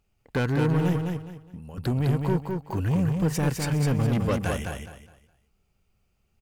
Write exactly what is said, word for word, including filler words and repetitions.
डाक्टरले मलाई मधुमेहको कुनै उपचार छैन भनी बताए।